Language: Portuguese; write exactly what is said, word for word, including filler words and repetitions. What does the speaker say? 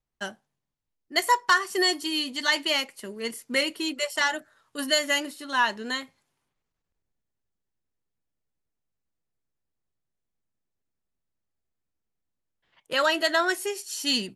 Nessa parte, né, de, de live action, eles meio que deixaram os desenhos de lado, né? Eu ainda não assisti,